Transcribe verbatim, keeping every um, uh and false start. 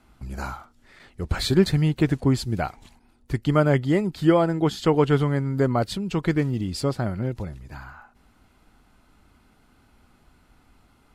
입니다. 요파씨를 재미있게 듣고 있습니다. 듣기만 하기엔 기여하는 곳이 적어 죄송했는데 마침 좋게 된 일이 있어 사연을 보냅니다.